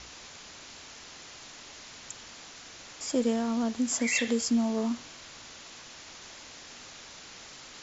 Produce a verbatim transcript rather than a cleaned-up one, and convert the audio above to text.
сериал алиса селезнева